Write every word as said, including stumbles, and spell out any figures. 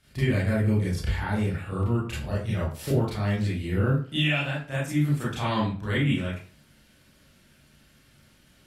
dude, I got to go against Patty and Herbert, twice, you know, four times a year. Yeah, that that's even for Tom Brady. Like,